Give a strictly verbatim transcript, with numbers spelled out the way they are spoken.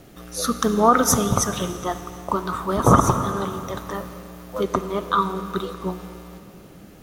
Su temor se hizo realidad cuando fue asesinado al intentar detener a un bribón.